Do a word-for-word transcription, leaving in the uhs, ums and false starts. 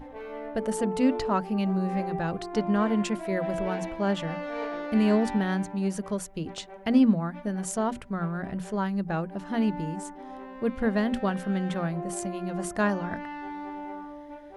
But the subdued talking and moving about did not interfere with one's pleasure in the old man's musical speech, any more than the soft murmur and flying about of honeybees would prevent one from enjoying the singing of a skylark.